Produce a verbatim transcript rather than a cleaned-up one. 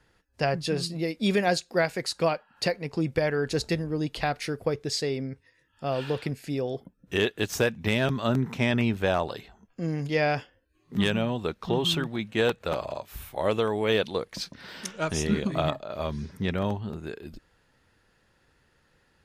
that mm-hmm. just, yeah, even as graphics got technically better, just didn't really capture quite the same uh, look and feel. It, it's that damn uncanny valley. Mm, yeah. You know, the closer mm-hmm. we get, the farther away it looks. Absolutely. The, uh, um, you know, the,